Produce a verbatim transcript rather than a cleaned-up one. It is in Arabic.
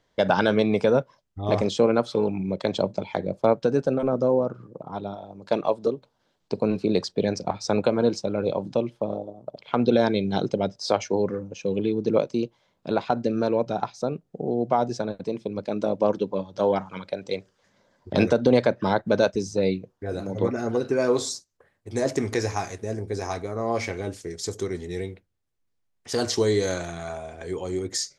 جدعانة مني كده. لكن اه. الشغل نفسه ما كانش افضل حاجة، فابتديت ان انا ادور على مكان افضل تكون فيه الاكسبيرينس احسن، وكمان السالري افضل. فالحمد لله يعني نقلت بعد تسع شهور شغلي، ودلوقتي لحد ما الوضع احسن، وبعد سنتين في المكان ده برضو بدور على مكان تاني. انت جدع. الدنيا كانت معاك بدأت ازاي جدع. انا الموضوع؟ بدأ- انا بدات بقى، بص، اتنقلت من كذا حاجه اتنقلت من كذا حاجه. انا اه شغال في سوفت وير انجينيرنج، اشتغلت شويه يو اي يو اكس،